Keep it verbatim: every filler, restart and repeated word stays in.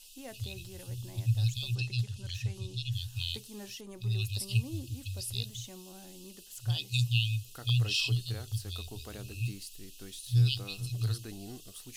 и отреагировать на это, чтобы таких нарушений, такие нарушения были устранены и в последующем не допускались. Как происходит реакция, какой порядок действий? То есть это гражданин в случае